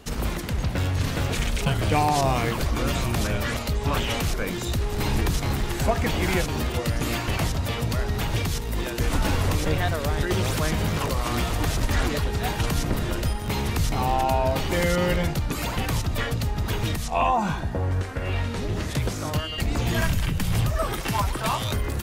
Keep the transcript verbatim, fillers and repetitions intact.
Dog. Face. Fucking idiot. They had a Ryan. Oh, dude. Oh.